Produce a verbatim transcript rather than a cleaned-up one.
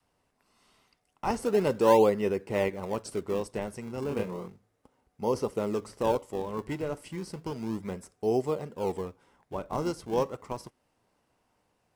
I stood in a doorway near the keg and watched the girls dancing in the living room. Most of them looked thoughtful and repeated a few simple movements over and over, while others walked across the